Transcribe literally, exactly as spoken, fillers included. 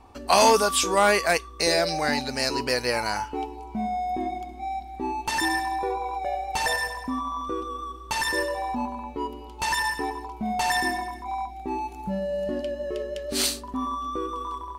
Oh, that's right. I am wearing the manly bandana.